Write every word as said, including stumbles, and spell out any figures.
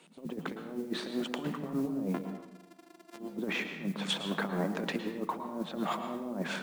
Logically, all these things point one way. With assurance of some kind that he will acquire some high life.